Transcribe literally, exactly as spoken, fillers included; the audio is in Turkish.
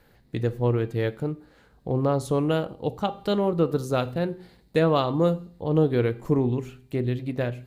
Bir de forvete yakın. Ondan sonra o kaptan oradadır zaten. Devamı ona göre kurulur, gelir gider.